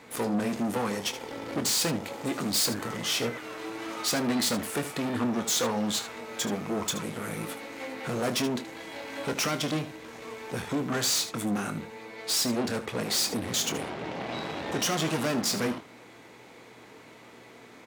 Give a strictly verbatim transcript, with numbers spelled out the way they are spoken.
full maiden voyage would sink the unsinkable ship, sending some fifteen hundred souls to a watery grave. Her legend, her tragedy, the hubris of man sealed her place in history. The tragic events of